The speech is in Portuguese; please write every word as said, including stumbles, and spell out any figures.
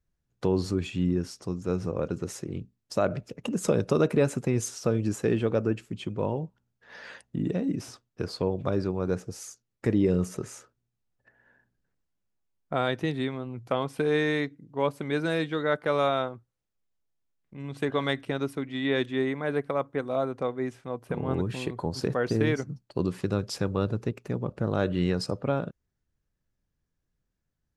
todos os dias, todas as horas, assim, sabe? Aquele sonho, toda criança tem esse sonho de ser jogador de futebol, e é isso. Eu sou mais uma dessas crianças. Ah, entendi, mano. Então você gosta mesmo é de jogar aquela. Não sei como é que anda seu dia a dia aí, mas aquela pelada, talvez, final de semana Oxe, com com os parceiros. certeza. Todo final de semana tem que ter uma peladinha só pra